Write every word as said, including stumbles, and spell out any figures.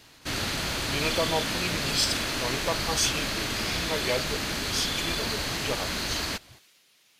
Il est notamment Premier ministre dans l'État princier de Jujunagadh, situé dans le Gujarat.